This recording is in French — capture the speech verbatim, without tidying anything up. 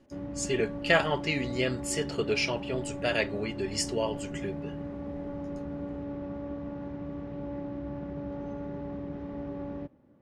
C'est le quarante et unième titre de champion du Paraguay de l'histoire du club.